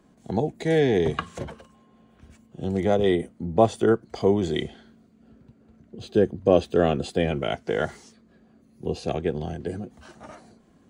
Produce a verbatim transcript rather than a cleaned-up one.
I'm okay. And we got a Buster Posey. We'll stick Buster on the stand back there. A little Sal getting lined, damn it.